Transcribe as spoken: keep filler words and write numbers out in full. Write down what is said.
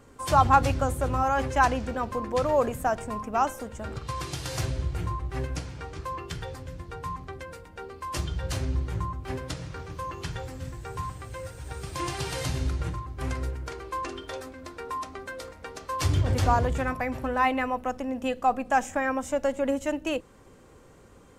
स्वाभाविक समय चार दिन पूर्व ओडिशा छुईथिबा सूचना। अधिक आलोचना फोन लाइन आम प्रतिनिधि कविता स्वयं सहित जोड़ी।